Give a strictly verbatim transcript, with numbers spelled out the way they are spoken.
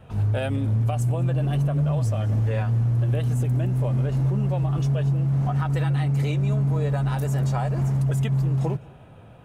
Ähm, was wollen wir denn eigentlich damit aussagen? Ja. In welches Segment wollen wir? Welchen Kunden wollen wir ansprechen? Und habt ihr dann ein Gremium, wo ihr dann alles entscheidet? Es gibt ein Produkt.